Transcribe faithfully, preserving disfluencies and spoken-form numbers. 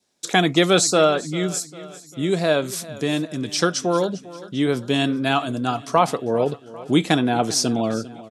kind of give us, uh, you've, you have been in the church world, you have been now in the nonprofit world. We kind of now have a similar